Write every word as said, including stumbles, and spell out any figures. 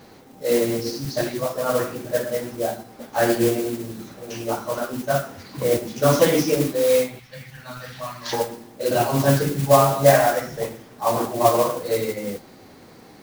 eh, si salimos a hacer una referencia ahí en, en la zona mixta, eh, no sé si siente Fernández cuando el Ramón Sánchez igual le agradece a un jugador eh,